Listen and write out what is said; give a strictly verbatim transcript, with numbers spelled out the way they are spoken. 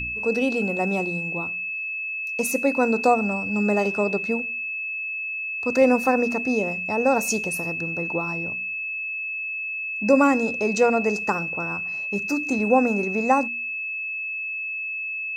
coccodrilli nella mia lingua. E se poi quando torno non me la ricordo più? Potrei non farmi capire, e allora sì che sarebbe un bel guaio. Domani è il giorno del Tanquara e tutti gli uomini del villaggio